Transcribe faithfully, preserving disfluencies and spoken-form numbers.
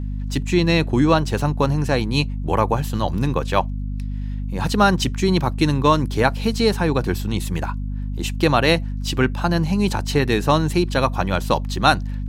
집주인의 고유한 재산권 행사이니 뭐라고 할 수는 없는 거죠. 하지만 집주인이 바뀌는 건 계약 해지의 사유가 될 수는 있습니다. 쉽게 말해 집을 파는 행위 자체에 대해선 세입자가 관여할 수 없지만